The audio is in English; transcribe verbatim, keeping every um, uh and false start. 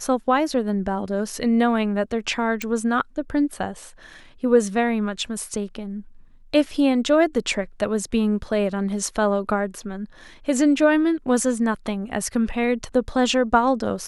himself wiser than Baldos in knowing that their charge was not the princess, he was very much mistaken. If he enjoyed the trick that was being played on his fellow guardsmen, his enjoyment was as nothing as compared to the pleasure Baldos